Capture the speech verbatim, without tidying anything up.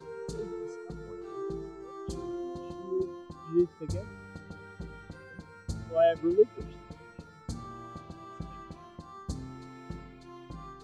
It is together. So I have relinquished